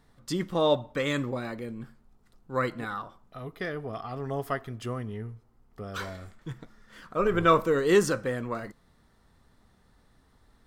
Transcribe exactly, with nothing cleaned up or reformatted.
DePaul bandwagon right now. Okay, well, I don't know if I can join you, but... Uh, I don't even know if there is a bandwagon.